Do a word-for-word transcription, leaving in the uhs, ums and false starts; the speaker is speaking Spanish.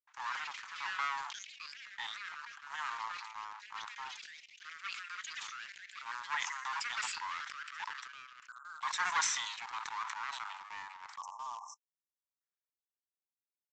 Es algo así, yo me atrevo a hacerlo.